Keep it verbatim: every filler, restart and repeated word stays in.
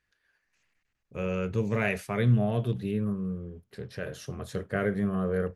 eh, dovrei fare in modo di non, cioè, cioè, insomma, cercare di non avere